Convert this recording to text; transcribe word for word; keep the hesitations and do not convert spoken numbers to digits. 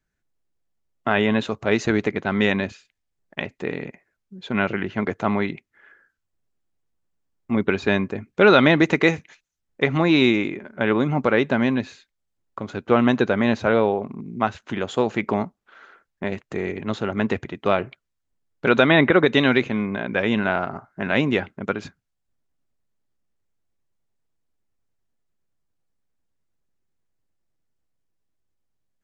Ahí en esos países, viste que también es, este, es una religión que está muy, muy presente. Pero también, viste que es, es muy, el budismo por ahí también es, conceptualmente también es algo más filosófico, este, no solamente espiritual. Pero también creo que tiene origen de ahí en la, en la India, me parece.